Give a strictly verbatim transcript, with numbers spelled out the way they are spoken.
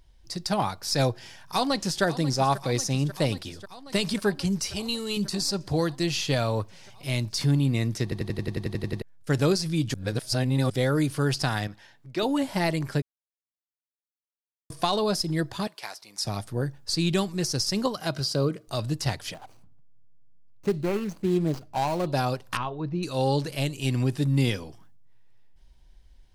to talk. So I would like to start things off by saying thank you. Thank you for continuing to support this show and tuning in to. For those of you joining the very first time, go ahead and click follow us in your podcasting software so you don't miss a single episode of The Tech Show. Today's theme is all about out with the old and in with the new.